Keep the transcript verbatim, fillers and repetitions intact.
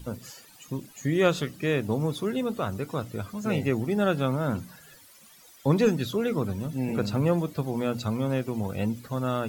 그러니까 주 주의하실 게 너무 쏠리면 또 안 될 것 같아요. 항상 네. 이게 우리나라 장은 언제든지 쏠리거든요. 음. 그러니까 작년부터 보면 작년에도 뭐 엔터나